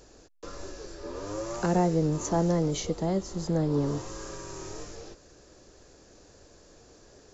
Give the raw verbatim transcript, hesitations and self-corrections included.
а равен национальный считается знанием